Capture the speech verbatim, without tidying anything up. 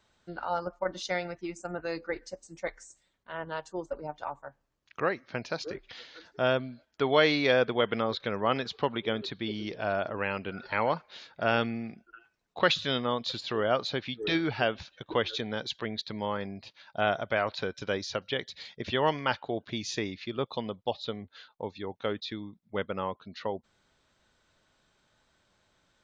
And I look forward to sharing with you some of the great tips and tricks and uh, tools that we have to offer. Great, fantastic. Um, the way uh, the webinar is going to run, it's probably going to be uh, around an hour. Um, question and answers throughout. So if you do have a question that springs to mind uh, about uh, today's subject, if you're on Mac or P C, if you look on the bottom of your GoToWebinar control